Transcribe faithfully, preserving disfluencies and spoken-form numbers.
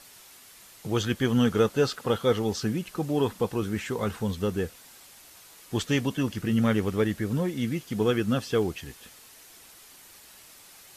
Возле пивной «Гротеск» прохаживался Витька Буров по прозвищу Альфонс Даде. Пустые бутылки принимали во дворе пивной, и Витьке была видна вся очередь.